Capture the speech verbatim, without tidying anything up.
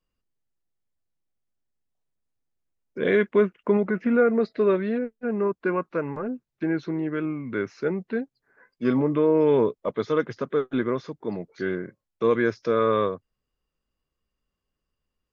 Eh, pues como que sí la armas todavía, no te va tan mal, tienes un nivel decente y el mundo, a pesar de que está peligroso, como que todavía está